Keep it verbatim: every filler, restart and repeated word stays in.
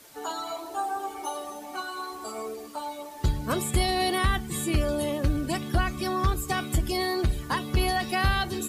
I'm staring at the ceiling, the clock it won't stop ticking. I feel like I've been